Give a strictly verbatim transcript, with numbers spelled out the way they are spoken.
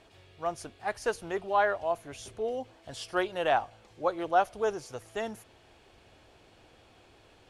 Run some excess MIG wire off your spool and straighten it out. What you're left with is the thin